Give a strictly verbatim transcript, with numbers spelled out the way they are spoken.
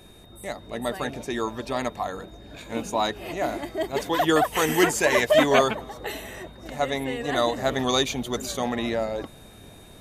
Yeah, like it's my friend like, can say you're a vagina pirate. And it's like, yeah, that's what your friend would say if you were having, you know, having relations with so many uh,